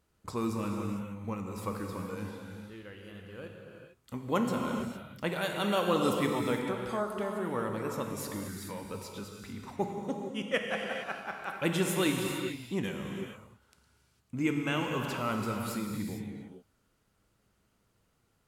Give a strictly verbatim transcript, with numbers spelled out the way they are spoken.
clothesline one, one of those fuckers one day. Dude, are you going to do it? One time. Like, I, I'm not one of those people that like, they're parked everywhere. I'm like, that's not the scooter's fault. That's just people. Yeah. I just, like, you know, the amount of times I've seen people